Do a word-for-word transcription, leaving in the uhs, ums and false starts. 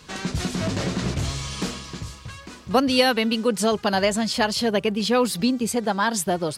Bon dia, benvinguts al Penedès en xarxa d'aquest dijous vint-i-set de març de dos